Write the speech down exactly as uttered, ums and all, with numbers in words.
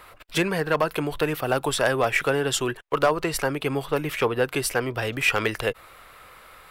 जिनमें हैदराबाद के मुख्तलिफ इलाकों से आए हुए आशिकान रसूल और दावत इस्लामी के मुख्तलिफ शोबजात के इस्लामी भाई भी शामिल थे।